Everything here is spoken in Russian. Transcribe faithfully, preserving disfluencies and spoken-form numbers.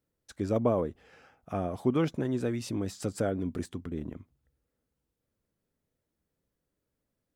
забавой, а художественная независимость социальным преступлением.